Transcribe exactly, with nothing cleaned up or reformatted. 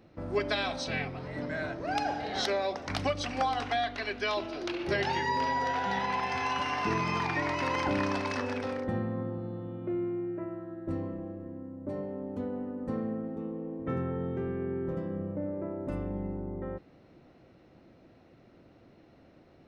without salmon. Amen. So put some water back in the Delta. Thank you.